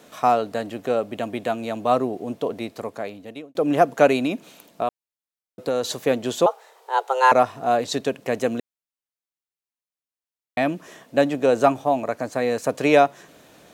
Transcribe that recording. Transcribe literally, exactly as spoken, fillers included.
hal dan juga bidang-bidang yang baru untuk diterokai. Jadi untuk melihat perkara ini, Doktor Sufian Jusuf, pengarah Institut Kajian Malaysia dan juga Zhang Hong, rakan saya Satria